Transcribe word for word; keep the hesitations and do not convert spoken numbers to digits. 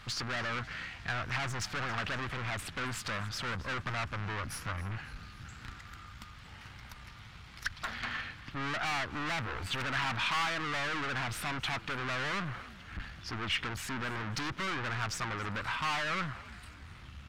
together, and it has this feeling like everything has space to sort of open up and do its thing. Uh, levels. You're going to have high and low. You're going to have some tucked in lower, so that you can see them in deeper. You're going to have some a little bit higher.